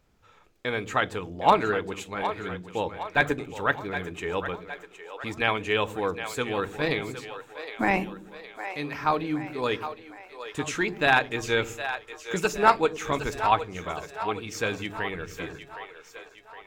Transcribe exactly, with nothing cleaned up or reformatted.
and then tried to launder it, which landed him in, well, that didn't directly land him in jail, but he's now in jail for similar things. Right. And how do you, like, to treat that as if, because that's not what Trump is talking about when he says Ukraine interfered.